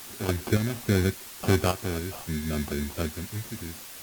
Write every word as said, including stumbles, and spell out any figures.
A democratic, productive, member doesn't introduce